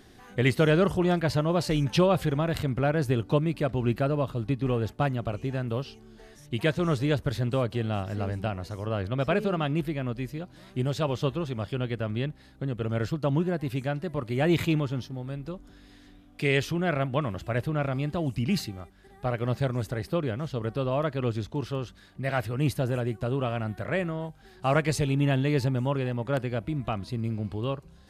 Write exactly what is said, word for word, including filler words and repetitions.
El historiador Julián Casanova se hinchó a firmar ejemplares del cómic que ha publicado bajo el título de España partida en dos y que hace unos días presentó aquí en la, en la ventana, ¿os acordáis? No, me parece una magnífica noticia y no sé a vosotros, imagino que también, coño, pero me resulta muy gratificante porque ya dijimos en su momento que es una, bueno, nos parece una herramienta utilísima para conocer nuestra historia, ¿no? Sobre todo ahora que los discursos negacionistas de la dictadura ganan terreno, ahora que se eliminan leyes de memoria democrática, pim pam, sin ningún pudor.